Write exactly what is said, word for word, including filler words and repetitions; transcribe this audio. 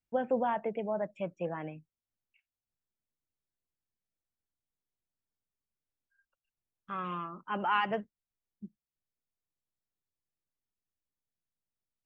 सुबह सुबह आते थे बहुत अच्छे अच्छे गाने। हाँ अब आदत।